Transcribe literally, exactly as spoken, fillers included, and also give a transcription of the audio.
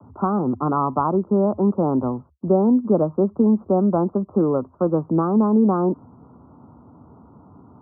Time on all body care and candles. Then get a fifteen stem bunch of tulips for just nine ninety-nine.